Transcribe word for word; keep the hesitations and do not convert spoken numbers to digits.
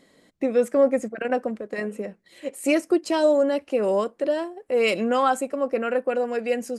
Tipo, es como que si fuera una competencia. Sí he escuchado una que otra, eh, no, así como que no recuerdo muy bien sus